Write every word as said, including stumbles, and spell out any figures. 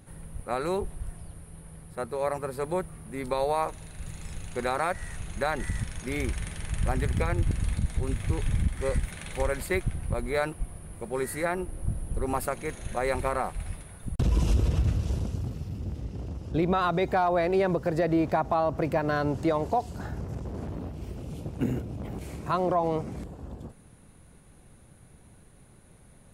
Lalu satu orang tersebut dibawa ke darat dan dilanjutkan untuk ke forensik bagian kepolisian Rumah Sakit Bayangkara. Lima A B K W N I yang bekerja di kapal perikanan Tiongkok Hangrong